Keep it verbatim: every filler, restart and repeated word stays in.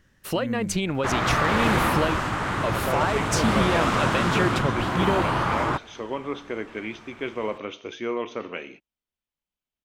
Flight nineteen was a training flight of five T B M Avenger torpedo segons les característiques de la prestació del servei.